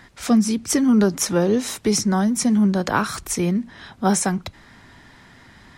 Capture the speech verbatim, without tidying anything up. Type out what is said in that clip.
Von siebzehnhundertzwölf bis neunzehnhundertachtzehn war Sankt